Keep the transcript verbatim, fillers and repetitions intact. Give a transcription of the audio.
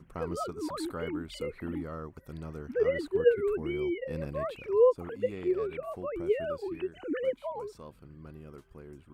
the promise to the subscribers, so here we are with another how to score tutorial in N H L. So E A added full pressure this year, which myself and many other players